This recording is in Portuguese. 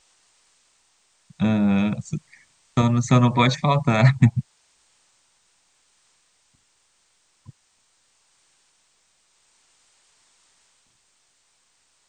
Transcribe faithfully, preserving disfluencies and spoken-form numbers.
Ah, só, não- só não pode faltar.